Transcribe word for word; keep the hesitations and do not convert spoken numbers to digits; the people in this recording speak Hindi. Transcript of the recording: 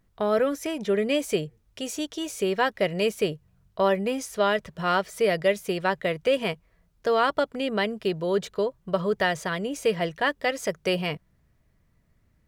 औरों से जुड़ने से, किसी की सेवा करने से, और निःस्वार्थ भाव से अगर सेवा करते हैं, तो आप अपने मन के बोझ को बहुत आसानी से हल्का कर सकते हैं।